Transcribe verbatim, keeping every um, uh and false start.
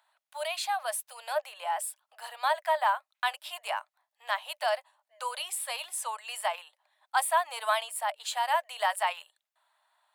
पुरेशा वस्तू न दिल्यास घरमालकाला आणखी द्या, नाहीतर दोरी सैल सोडली जाईल असा निर्वाणीचा इशारा दिला जाईल.